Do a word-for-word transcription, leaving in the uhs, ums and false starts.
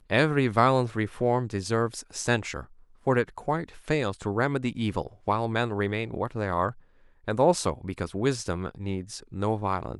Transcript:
Every violent reform deserves censure, for it quite fails to remedy evil while men remain what they are, and also because wisdom needs no violence.